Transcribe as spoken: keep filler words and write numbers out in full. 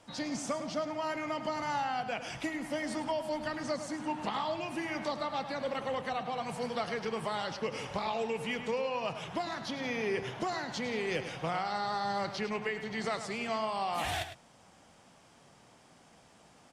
Em São Januário na parada, quem fez o gol foi o camisa cinco, Paulo Vitor, tá batendo para colocar a bola no fundo da rede do Vasco. Paulo Vitor, bate, bate, bate no peito e diz assim, ó...